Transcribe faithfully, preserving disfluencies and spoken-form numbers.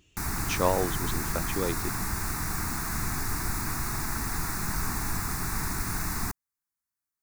Charles was infatuated.